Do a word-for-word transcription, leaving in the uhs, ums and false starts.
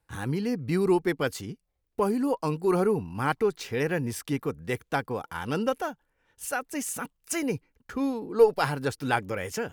हामीले बिउ रोपेपछि पहिलो अङ्कुरहरू माटो छेडेर निस्किएको देख्ताको आनन्द त साँच्चै साँच्चै नै ठुलो उपहार जस्तो लाग्दो रहेछ।